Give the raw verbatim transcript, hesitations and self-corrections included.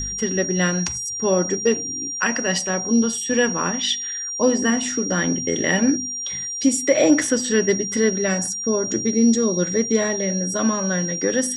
bitirilebilen sporcu. Ve arkadaşlar bunda süre var. O yüzden şuradan gidelim. Pistte en kısa sürede bitirebilen sporcu birinci olur ve diğerlerini zamanlarına göre